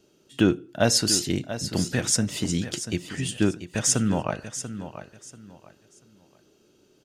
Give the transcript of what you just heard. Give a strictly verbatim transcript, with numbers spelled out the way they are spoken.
de associés, dont personnes physiques et plus de personnes morales.